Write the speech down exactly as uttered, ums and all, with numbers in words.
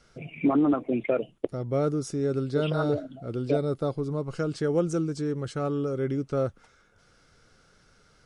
مننه کوم سر. آباد اوسې عادل جان. عادل جان تا خو زما په خیال چې اول ځل چې مشال ریډیو ته